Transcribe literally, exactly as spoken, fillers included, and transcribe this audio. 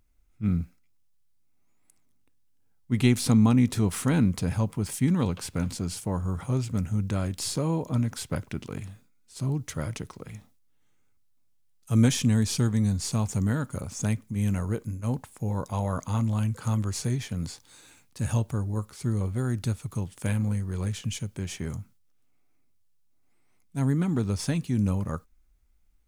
Hmm. We gave some money to a friend to help with funeral expenses for her husband who died so unexpectedly, so tragically. A missionary serving in South America thanked me in a written note for our online conversations to help her work through a very difficult family relationship issue. Now remember, the thank you note are